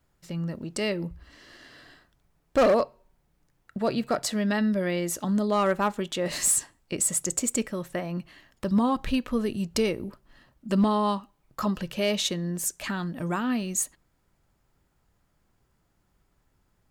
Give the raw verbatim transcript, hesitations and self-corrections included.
thing that we do. But what you've got to remember is, on the law of averages, it's a statistical thing. The more people that you do, the more complications can arise.